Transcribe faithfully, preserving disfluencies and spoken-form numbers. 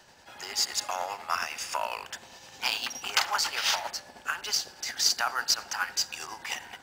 This is all my fault. Hey, it wasn't your fault. I'm just too stubborn sometimes. You can